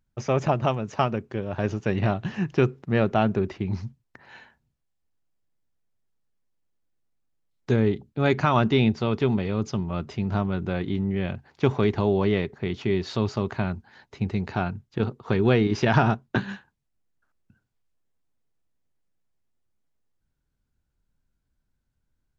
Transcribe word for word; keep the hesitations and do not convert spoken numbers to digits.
收藏他们唱的歌还是怎样，就没有单独听。对，因为看完电影之后就没有怎么听他们的音乐，就回头我也可以去搜搜看，听听看，就回味一下。